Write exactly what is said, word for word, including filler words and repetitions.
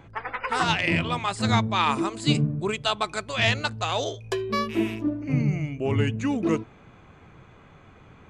Ah elah, masa gak paham sih? Gurita bakar tuh enak tahu. Hmm, boleh juga.